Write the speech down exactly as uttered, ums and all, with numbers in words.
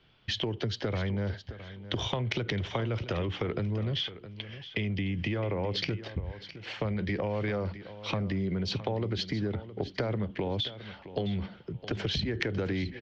stortingsterreine toeganklik en veilig te hou vir inwoners, en die D A raadslid van die area gaan die munisipale bestuurder op terme plaas om te verseker dat die